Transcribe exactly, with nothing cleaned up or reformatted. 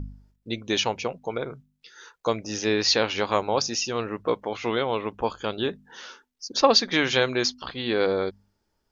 Ligue des Champions quand même. Comme disait Sergio Ramos, ici on ne joue pas pour jouer, on joue pour gagner. C'est ça aussi que j'aime l'esprit euh,